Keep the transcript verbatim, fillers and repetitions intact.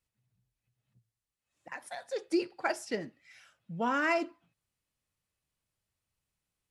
That's, that's a deep question. Why